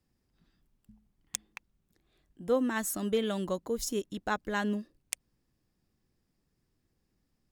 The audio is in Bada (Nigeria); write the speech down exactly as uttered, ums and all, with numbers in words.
Doma sambe longo kofie ipap lanu.